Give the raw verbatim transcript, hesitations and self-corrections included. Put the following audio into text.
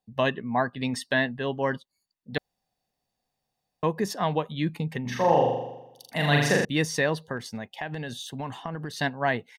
budget marketing spent, billboards. Don't focus on what you can control. And like I said, be a salesperson. Like Kevin is one hundred percent right.